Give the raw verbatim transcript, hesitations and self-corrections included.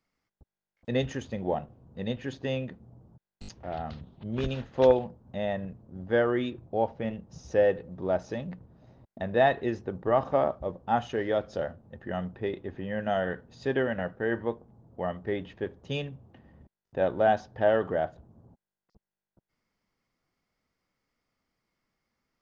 an interesting one, an interesting, um, meaningful, and very often said blessing, and that is the bracha of Asher Yatzar. If you're on page, if you're in our siddur in our prayer book, we're on page fifteen, that last paragraph.